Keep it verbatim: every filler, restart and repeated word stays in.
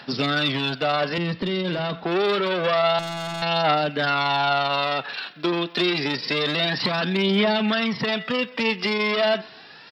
Os anjos das estrelas coroada, doutrina e excelência minha mãe sempre pedia.